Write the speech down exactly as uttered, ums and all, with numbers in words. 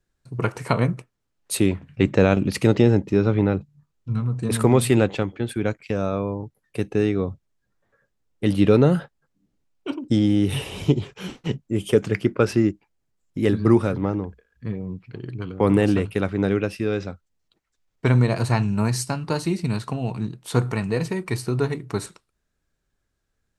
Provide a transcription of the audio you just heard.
prácticamente. Sí, literal. Es que no tiene sentido esa final. No, no Es tiene, como si no. en la Champions hubiera quedado, ¿qué te digo? El Girona y, y qué otro equipo así. Y el Es Brujas, mano. increíble, la verdad. O sea, Ponele que la final hubiera sido esa. pero mira, o sea, no es tanto así, sino es como l- sorprenderse de que estos dos, e- pues